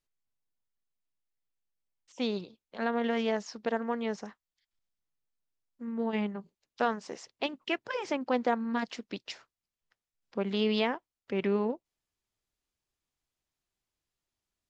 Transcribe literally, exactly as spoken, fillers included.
Sí, la melodía es súper armoniosa. Bueno, entonces, ¿en qué país se encuentra Machu Picchu? Bolivia, Perú.